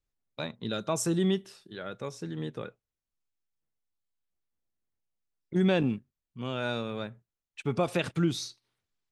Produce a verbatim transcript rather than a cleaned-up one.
Ouais, il a atteint ses limites. Il a atteint ses limites, ouais. Humaine. Ouais, ouais, ouais. Tu peux pas faire plus.